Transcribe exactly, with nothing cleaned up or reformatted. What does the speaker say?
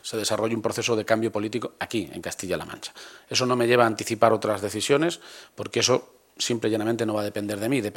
se desarrolle un proceso de cambio político aquí, en Castilla-La Mancha. Eso no me lleva a anticipar otras decisiones, porque eso simple y llanamente no va a depender de mí.